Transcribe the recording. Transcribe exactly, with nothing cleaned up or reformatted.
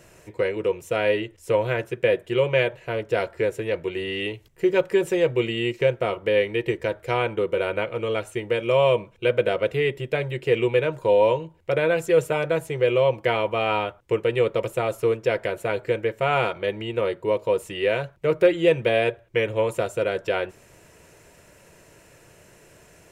แขวงอุดมไซสองร้อยห้าสิบแปดกิโลเมตรห่างจากเขื่อนสยามบุรีคือกับเขื่อนสยามบุรีเขื่อนปากแบงได้ถูกคัดค้านโดยบรรดานักอนุรักษ์สิ่งแวดล้อมและบรรดาประเทศที่ตั้งอยู่เขตลุ่มแม่น้ำโขงบรรดานักเชี่ยวชาญด้านสิ่งแวดล้อมกล่าวว่าผลประโยชน์ต่อประชาชนจากการสร้างเขื่อนไฟฟ้าแม้นมีน้อยกว่าข้อเสียดร.เอียนแบดแม่นรองศาสตราจารย์